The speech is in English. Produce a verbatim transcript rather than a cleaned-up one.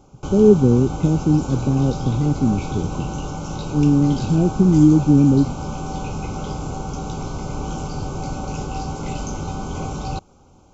over talking about the happiness circle. And how can you again make